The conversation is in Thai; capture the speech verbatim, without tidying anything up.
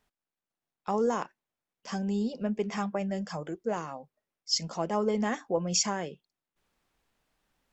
เอาล่ะ ทางนี้มันเป็นทางไปเนินเขาหรือเปล่า ฉันขอเดาเลยนะว่าไม่ใช่